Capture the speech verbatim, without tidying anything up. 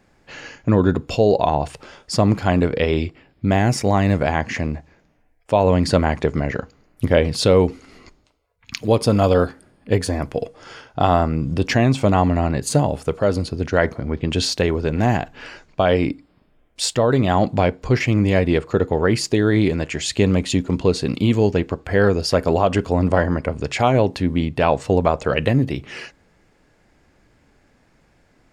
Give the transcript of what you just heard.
in order to pull off some kind of a mass line of action following some active measure. Okay, so what's another example? Um, the trans phenomenon itself, the presence of the drag queen, we can just stay within that by starting out by pushing the idea of critical race theory and that your skin makes you complicit in evil. They prepare the psychological environment of the child to be doubtful about their identity.